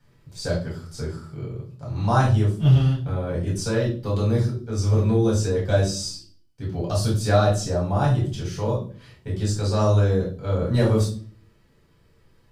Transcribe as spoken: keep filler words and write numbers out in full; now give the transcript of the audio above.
всяких цих там магів uh-huh. і цей, то до них звернулася якась типу асоціація магів чи що, які сказали, ні, ви